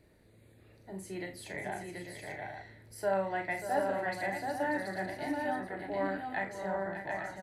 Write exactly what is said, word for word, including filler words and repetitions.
And seated straight up. Seated straight up. So, like I said, so, like I said, we're going to inhale for four, exhale for four.